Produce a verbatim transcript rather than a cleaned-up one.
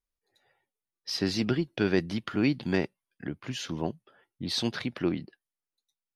Ces hybrides peuvent être diploïdes mais, le plus souvent, ils sont triploïdes.